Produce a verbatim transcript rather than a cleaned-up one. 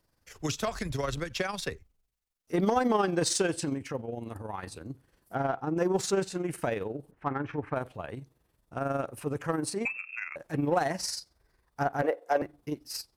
was talking to us about Chelsea. In my mind, there's certainly trouble on the horizon, uh, and they will certainly fail financial fair play uh, for the currency, unless, uh, and, it, and it's